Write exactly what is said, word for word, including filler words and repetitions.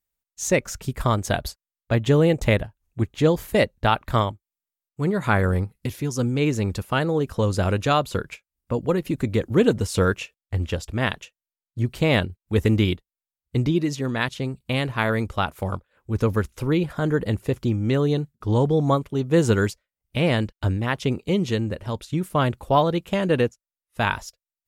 Six Key Concepts by Jillian Teta with jill fit dot com. When you're hiring, it feels amazing to finally close out a job search. But what if you could get rid of the search and just match? You can with Indeed. Indeed is your matching and hiring platform with over three hundred fifty million global monthly visitors and a matching engine that helps you find quality candidates fast.